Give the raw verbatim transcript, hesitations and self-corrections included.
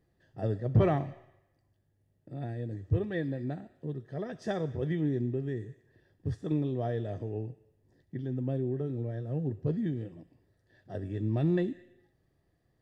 அதுக்கப்புறம் எனக்கு பெருமை என்னென்னா, ஒரு கலாச்சார பதிவு என்பது புஸ்தகங்கள் வாயிலாகவோ இல்லை இந்த மாதிரி ஊடகங்கள் வாயிலாகவும் ஒரு பதிவு வேணும். அது என் மண்ணை